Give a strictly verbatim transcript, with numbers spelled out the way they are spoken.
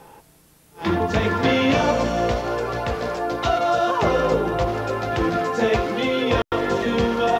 Take me up, oh, take me up to a